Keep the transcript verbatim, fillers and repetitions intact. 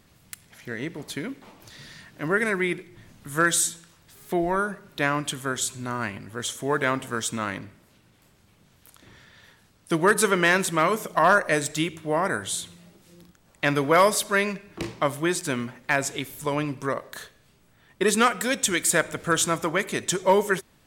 if you're able to. And we're going to read verse four down to verse nine. Verse four down to verse nine. The words of a man's mouth are as deep waters, and the wellspring of wisdom as a flowing brook. It is not good to accept the person of the wicked, to overthrow